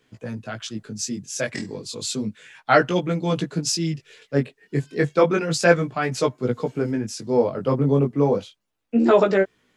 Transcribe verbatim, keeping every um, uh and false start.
then to actually concede the second goal so soon. Are Dublin going to concede? Like, if, if Dublin are seven points up with a couple of minutes to go, are Dublin going to blow it? No, they're